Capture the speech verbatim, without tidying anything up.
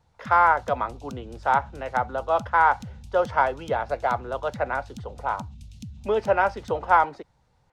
ฆ่ากระหมังกุหนิงซะนะครับแล้วก็ฆ่าเจ้าชายวิยาสกรรมแล้วก็ชนะศึกสงครามเมื่อชนะศึกสงคราม